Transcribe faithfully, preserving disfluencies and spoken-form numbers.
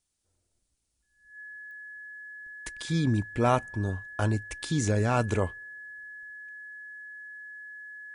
Tki mi platno, a ne tki za jadro.